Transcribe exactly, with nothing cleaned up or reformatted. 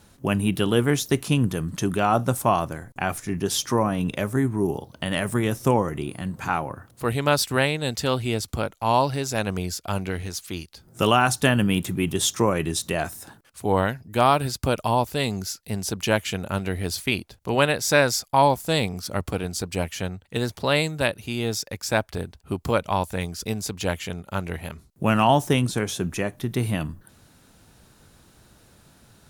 when he delivers the kingdom to God the Father after destroying every rule and every authority and power. For he must reign until he has put all his enemies under his feet. The last enemy to be destroyed is death. For God has put all things in subjection under his feet. But when it says all things are put in subjection, it is plain that he is accepted who put all things in subjection under him. When all things are subjected to him,